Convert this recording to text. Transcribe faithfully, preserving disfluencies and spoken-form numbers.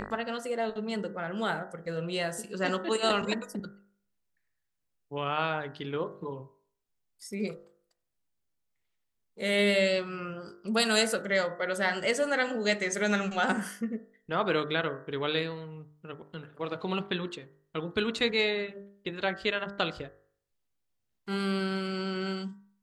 para que no siguiera durmiendo con la almohada, porque dormía así, o sea, no podía dormir. Sino... ¡Guau! ¡Qué loco! Sí. Eh, bueno, eso creo, pero o sea, esos no eran juguetes, eran una almohada. No, pero claro, pero igual es un, un recuerdo, es como los peluches. ¿Algún peluche que, que te trajera nostalgia? Mm,